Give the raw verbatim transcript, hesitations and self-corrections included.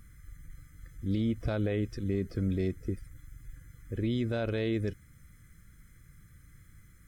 Líta leit litum litið, ríða reiðir.